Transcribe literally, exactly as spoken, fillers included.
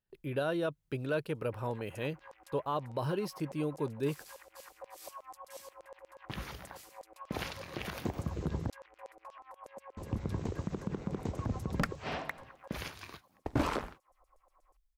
इड़ा या पिंगला के प्रभाव में हैं, तो आप बाहरी स्थितियों को देख